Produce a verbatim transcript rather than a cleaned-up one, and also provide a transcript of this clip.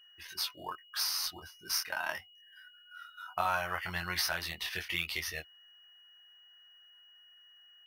if this works with this guy. Uh, I recommend resizing it to fifty in case you have